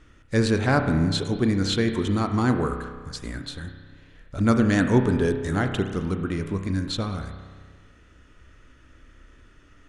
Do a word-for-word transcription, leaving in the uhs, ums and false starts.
As it happens, opening the safe was not my work, was the answer. Another man opened it, and I took the liberty of looking inside.